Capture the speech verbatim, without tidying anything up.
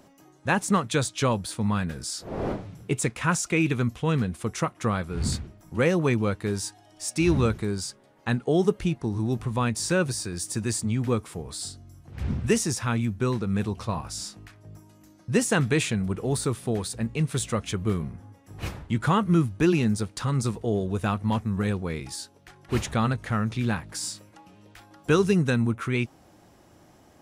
That's not just jobs for miners. It's a cascade of employment for truck drivers, railway workers, steel workers, and all the people who will provide services to this new workforce. This is how you build a middle class. This ambition would also force an infrastructure boom. You can't move billions of tons of ore without modern railways, which Ghana currently lacks. Building them would create